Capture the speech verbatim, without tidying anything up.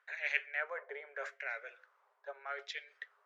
I had never dreamed of travel. The merchant